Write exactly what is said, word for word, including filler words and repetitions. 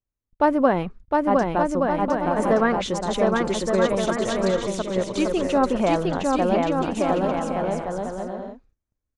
By the way, by the way, by the way, as though anxious to change the disagreeable subject, do you think Jarvie Hale likes Helen?